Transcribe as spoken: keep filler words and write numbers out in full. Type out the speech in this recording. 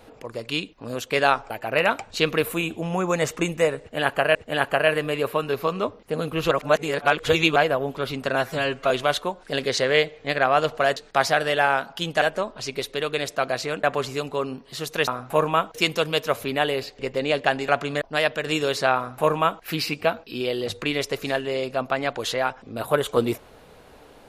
porque aquí nos queda la carrera. Siempre fui un muy buen sprinter en las carreras en las carreras de medio fondo y fondo. Tengo incluso soy divide de algún cross internacional del País Vasco en el que se ve eh, grabados para pasar de la quinta dato, así que espero que en esta ocasión la posición con esos tres forma, cientos metros finales que tenía el candidato a la primera, no haya perdido esa forma física y el sprint este final de campaña pues sea mejores condiciones.